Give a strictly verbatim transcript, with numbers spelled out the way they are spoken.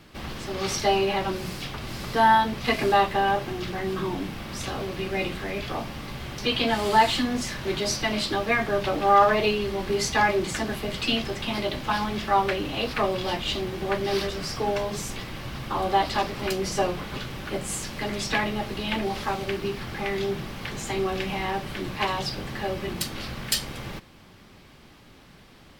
So we'll stay, have them done, pick them back up, and bring them home. So we'll be ready for April. Speaking of elections, we just finished November, but we're already, we'll be starting December fifteenth with candidate filing for all the April election, board members of schools, all that type of thing. So it's going to be starting up again. We'll probably be preparing the same way we have in the past with COVID.